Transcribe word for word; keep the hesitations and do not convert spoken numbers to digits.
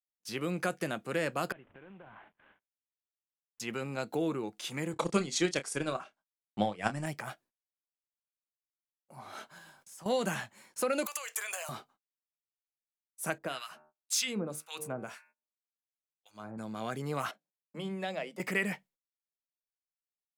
自分勝手なプレーばかりするんだ。自分がゴールを決めることに執着するのはもうやめないか？そうだ、それのことを言ってるんだよ。サッカーはチームのスポーツなんだ。お前の周りにはみんながいてくれる。